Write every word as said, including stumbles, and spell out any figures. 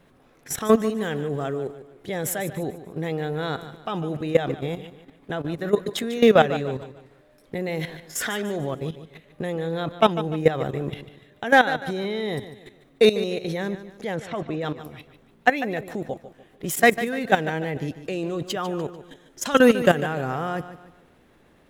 ဆောင်းသီးနှံတို့ဘာလို့ပြန်စိုက်ဖို့နိုင်ငံကပံ့ပိုးပေးရမယ်နောက်ပြီးတို့အကျွေးတွေပါတွေကိုနည်းနည်းဆိုင်ဖို့ပေါ့လေနိုင်ငံကပံ့ပိုးပေးရပါလိမ့်မယ်အဲ့ဒါအပြင်အိမ်ကြီးအရန်ပြန်ဆောက်ပေးရမှာပဲအဲ့ဒီနှစ်ခုပေါ့ဒီစိုက်ပျိုးရေးကဏ္ဍနဲ့ဒီအိမ်တို့ကျောင်းတို့ဆောက်လုပ်ရေးကဏ္ဍက